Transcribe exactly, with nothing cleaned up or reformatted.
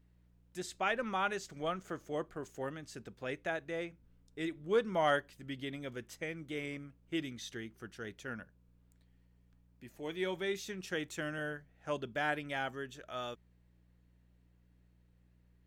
Despite a modest one for four performance at the plate that day, it would mark the beginning of a ten-game hitting streak for Trea Turner. Before the ovation, Trea Turner held a batting average of